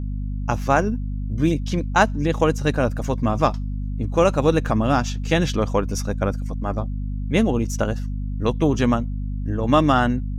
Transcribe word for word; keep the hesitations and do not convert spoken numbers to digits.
אבל בלי, כמעט בלי יכולת לשחק על התקפות מעבר. עם כל הכבוד לקמרה, שכן יש לו יכולת לשחק על התקפות מעבר, מי אמור להצטרף? לא תורג'מן, לא ממן,